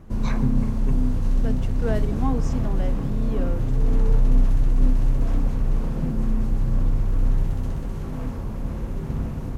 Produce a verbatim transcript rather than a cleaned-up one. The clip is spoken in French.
Bah, tu peux aller loin aussi dans la vie. Euh,